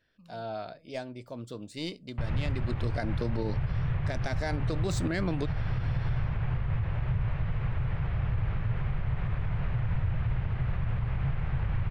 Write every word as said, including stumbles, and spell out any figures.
uh, yang dikonsumsi dibanding yang dibutuhkan tubuh. Katakan tubuh sebenarnya membutuhkan